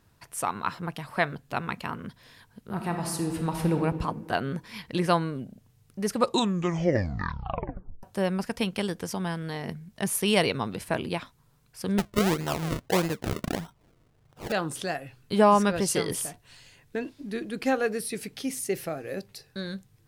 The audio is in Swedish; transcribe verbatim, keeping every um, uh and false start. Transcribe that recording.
samma. Man kan skämta, man kan, man kan vara sur för man förlorar padden. Liksom, det ska vara underhållning. Att man ska tänka lite som en, en serie man vill följa. Så mycket inom och lite. Känslor. Ja, men precis. Känslor. Men du, du kallades ju för Kissy förut. Mm.